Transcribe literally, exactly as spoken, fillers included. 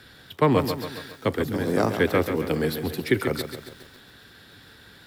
pamats, kāpēc mēs šeit atrodamies. Mums taču ir kāds